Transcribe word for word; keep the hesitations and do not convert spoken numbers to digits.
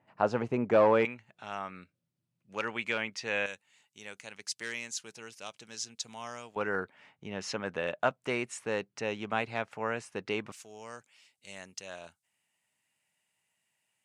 how's everything going? Um, what are we going to, you know, kind of experience with Earth Optimism tomorrow? What are, you know, some of the updates that uh, you might have for us the day before? And uh,